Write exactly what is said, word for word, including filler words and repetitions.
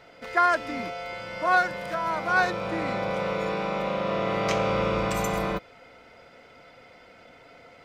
Cati, forza avanti!